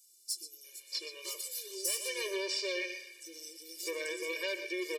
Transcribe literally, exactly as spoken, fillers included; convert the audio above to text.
So one thing I will say that I, that I had to do, that